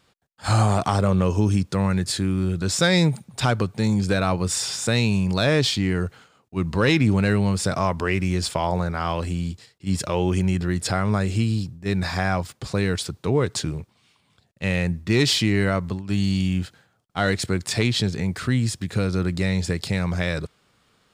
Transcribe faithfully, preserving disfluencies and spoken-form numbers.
uh, I don't know who he throwing it to. The same type of things that I was saying last year with Brady, when everyone was saying, oh, Brady is falling out. He he's old. He needs to retire. I'm like, he didn't have players to throw it to. And this year, I believe our expectations increased because of the games that Cam had.